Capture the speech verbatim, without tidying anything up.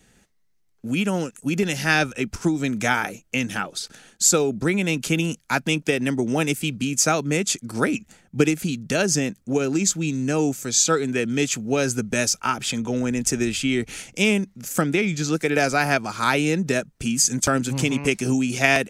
we don't we didn't have a proven guy in-house. So bringing in Kenny, I think that, number one, if he beats out Mitch, great. But if he doesn't, well, at least we know for certain that Mitch was the best option going into this year. And from there, you just look at it as I have a high-end depth piece in terms of mm-hmm. Kenny Pickett, who he had